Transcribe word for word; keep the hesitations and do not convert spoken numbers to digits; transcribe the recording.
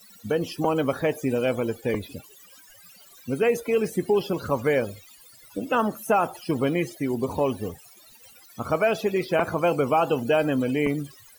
בין שמונה וחצי לרבע לתשע. וזה הזכיר לי סיפור של חבר, גם קצת שוביניסטי ובכל זאת. החבר שלי שהיה חבר בוועד עובדי הנמלים,